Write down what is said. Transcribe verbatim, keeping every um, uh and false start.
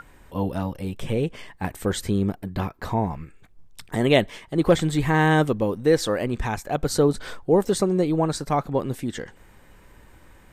O L A K, at first team dot com. And again, any questions you have about this or any past episodes, or if there's something that you want us to talk about in the future,